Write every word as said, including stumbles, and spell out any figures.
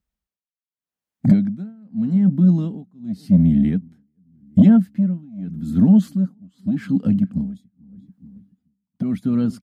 Когда мне было около семи лет, я впервые от взрослых услышал о гипнозе. То, что рассказывают